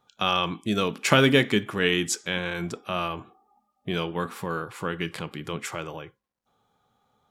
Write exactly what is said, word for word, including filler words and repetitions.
um, you know, try to get good grades and, um, you know, work for, for a good company. Don't try to like